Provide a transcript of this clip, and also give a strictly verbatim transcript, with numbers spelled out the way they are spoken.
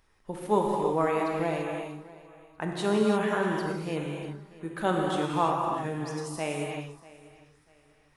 Hold forth your warrior's brave, and join your hands with him who comes your hearth and homes to save.